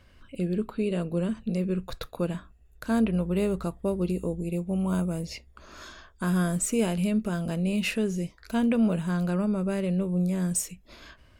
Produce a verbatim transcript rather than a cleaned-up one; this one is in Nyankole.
ebirikwiragura n'ebirikutukura kandi nibureebeka kuba buri obwire bw'omwabazyo. Ahansi hariho empanga n'enshozi kandi omu ruhanga rw'amabaare n'obunyaatsi.